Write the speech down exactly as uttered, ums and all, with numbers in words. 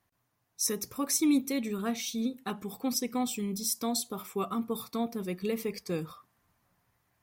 Cette proximité du rachis a pour conséquence une distance parfois importante avec l'effecteur.